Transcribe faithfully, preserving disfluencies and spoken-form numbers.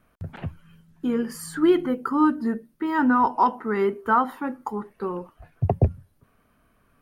Il suit des cours de piano auprès d'Alfred Cortot.